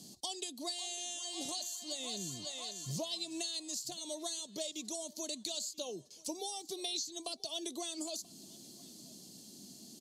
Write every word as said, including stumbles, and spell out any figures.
Underground Hustling, Volume nine this time around, baby, going for the gusto. For more information about the Underground Hustle,